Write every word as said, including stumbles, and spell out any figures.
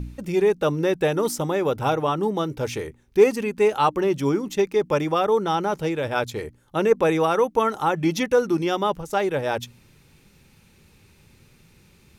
ધીરે ધીરે તમને તેનો સમય વધારવાનું મન થશે. તે જ રીતે આપણે જોયું છે કે પરિવારો નાના થઈ રહ્યા છે અને પરિવારો પણ આ ડિજિટલ દુનિયામાં ફસાઈ રહ્યા છે.